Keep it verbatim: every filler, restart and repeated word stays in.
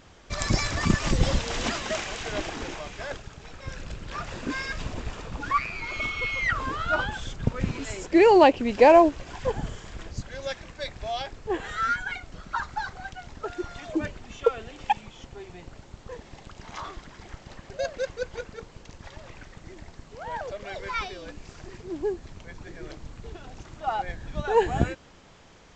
Squeal like if you got a... Squeal like a pig, boy. Just wait for the show, at least you screaming. Right, Tom, where's the healing? Where's the healing?